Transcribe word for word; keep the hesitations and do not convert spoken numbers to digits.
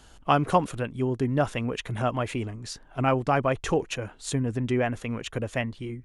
I am confident you will do nothing which can hurt my feelings, and I will die by torture sooner than do anything which could offend you.